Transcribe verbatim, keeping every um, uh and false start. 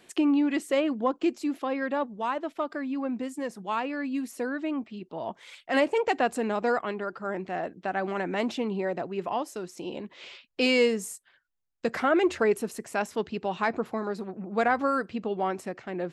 asking you to say what gets you fired up. Why the fuck are you in business? Why are you serving people? And I think that that's another undercurrent that that I want to mention here that we've also seen is the common traits of successful people, high performers, whatever people want to kind of